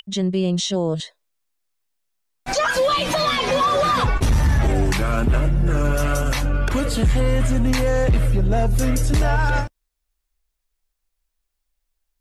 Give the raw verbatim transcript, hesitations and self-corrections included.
Jin being short. Just wait till I blow up! Oh, nah, nah, nah. Put your hands in the air if you're loving tonight.